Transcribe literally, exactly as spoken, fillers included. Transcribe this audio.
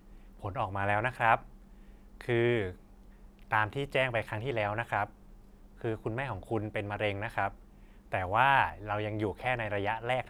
ผลออกมาแล้วนะครับคือตามที่แจ้งไปครั้งที่แล้วนะครับคือคุณแม่ของคุณเป็นมะเร็งนะครับแต่ว่าเรายังอยู่แค่ในระยะแรก